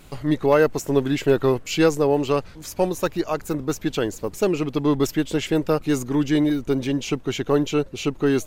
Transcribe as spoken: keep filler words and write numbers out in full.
Mikołaja postanowiliśmy jako Przyjazna Łomża wspomóc taki akcent bezpieczeństwa. Chcemy, żeby to były bezpieczne święta. Jest grudzień, ten dzień szybko się kończy, szybko jest